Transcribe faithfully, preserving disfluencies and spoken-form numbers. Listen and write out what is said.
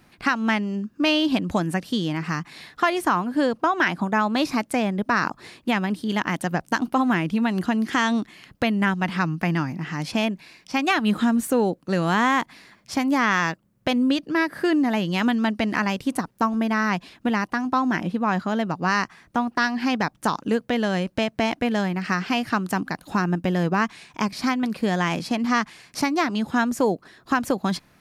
ทำมันไม่เห็นผลสักทีนะคะข้อที่สองก็คือเป้าหมายของเราไม่ชัดเจนหรือเปล่าอย่างบางทีเราอาจจะแบบตั้งเป้าหมายที่มันค่อนข้างเป็นนามธรรมไปหน่อยนะคะเช่นฉันอยากมีความสุขหรือว่าฉันอยากเป็นมิตรมากขึ้นอะไรอย่างเงี้ยมันมันเป็นอะไรที่จับต้องไม่ได้เวลาตั้งเป้าหมายพี่บอยเขาเลยบอกว่าต้องตั้งให้แบบเจาะลึกไปเลยเป๊ะๆไปเลยนะคะให้คำจำกัดความมันไปเลยว่าแอคชั่นมันคืออะไรเช่นถ้าฉันอยากมีความสุขความสุขของ